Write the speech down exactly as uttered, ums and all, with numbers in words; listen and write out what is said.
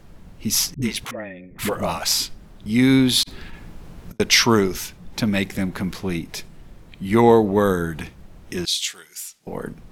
He's, he's praying for us. Use the truth to make them complete. Your word is truth, Lord.